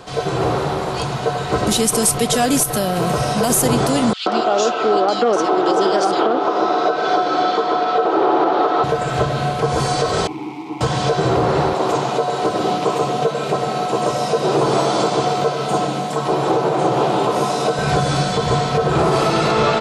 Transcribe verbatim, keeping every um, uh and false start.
Și este o specialistă la sărituri. Mica Roșu ador de la sol.